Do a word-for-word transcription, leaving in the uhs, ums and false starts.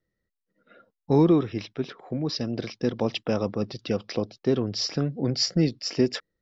Өөрөөр хэлбэл, хүмүүс амьдрал дээр болж байгаа бодит явдлууд дээр үндэслэн үндэсний үзлээ зохиодог.